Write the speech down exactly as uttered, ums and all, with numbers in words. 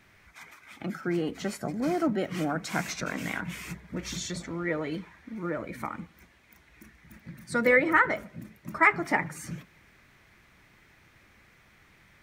and create just a little bit more texture in there, which is just really, really fun. So there you have it, Crackle Tex.